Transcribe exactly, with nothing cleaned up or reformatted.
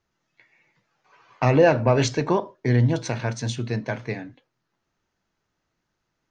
Aleak babesteko ereinotzak jartzen zuten tartean.